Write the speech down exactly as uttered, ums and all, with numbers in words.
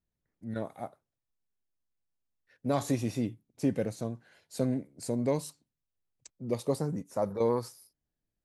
No, ah, no, sí, sí, sí, sí, pero son, son, son dos, dos cosas, di- o sea, dos.